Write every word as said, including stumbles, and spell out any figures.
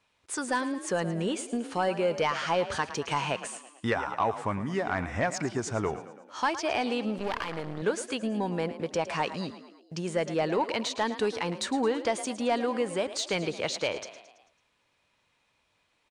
zusammen zur nächsten Folge der Heilpraktiker-Hacks. Ja, auch von mir ein herzliches Hallo. Heute erleben wir einen lustigen Moment mit der K I. Dieser Dialog entstand durch ein Tool, das die Dialoge selbstständig erstellt.